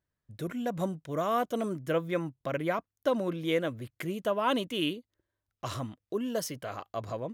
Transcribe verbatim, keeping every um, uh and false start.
दुर्लभं पुरातनं द्रव्यं पर्याप्तमूल्येन विक्रीतवान् इति अहम् उल्लसितः अभवम्।